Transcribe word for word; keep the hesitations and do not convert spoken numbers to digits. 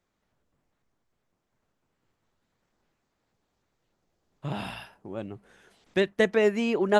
Ah, bueno. Pe- te pedí una